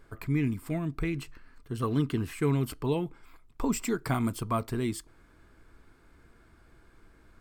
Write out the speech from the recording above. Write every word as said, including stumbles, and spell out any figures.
our community forum page. There's a link in the show notes below. Post your comments about today's